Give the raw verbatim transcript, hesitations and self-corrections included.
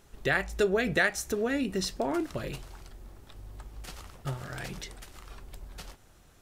That's the way. That's the way. The spawn way. Alright.